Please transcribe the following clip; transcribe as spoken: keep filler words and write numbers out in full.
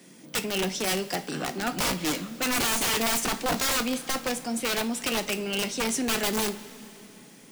tecnología educativa, ¿no? Muy bien. Bueno, desde nuestro punto de vista, pues consideramos que la tecnología es una herramienta